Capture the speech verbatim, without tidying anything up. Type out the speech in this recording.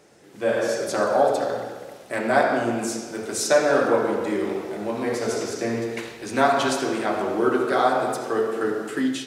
this. It's our altar. And that means that the center of what we do and what makes us distinct is not just that we have the Word of God that's pro pro preached